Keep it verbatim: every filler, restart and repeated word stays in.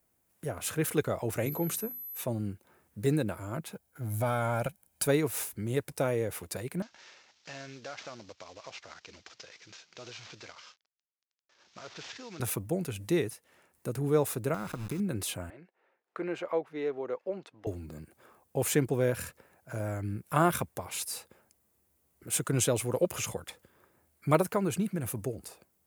ja, schriftelijke overeenkomsten van bindende aard, waar twee of meer partijen voor tekenen. En daar staan een bepaalde afspraken in opgetekend. Dat is een verdrag. Maar het verschil met een verbond is dit, dat hoewel verdragen bindend zijn, kunnen ze ook weer worden ontbonden. Of simpelweg um, aangepast. Ze kunnen zelfs worden opgeschort. Maar dat kan dus niet met een verbond.